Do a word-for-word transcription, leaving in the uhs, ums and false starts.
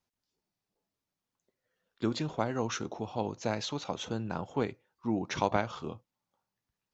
流经怀柔水库后在梭草村南汇入潮白河。